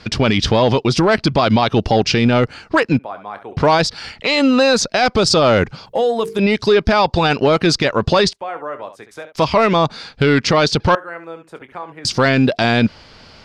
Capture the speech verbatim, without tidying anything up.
twenty twelve. It was directed by Michael Polcino, written by Michael Price. In this episode, all of the nuclear power plant workers get replaced by robots, except for Homer, who tries to program them to become his friend and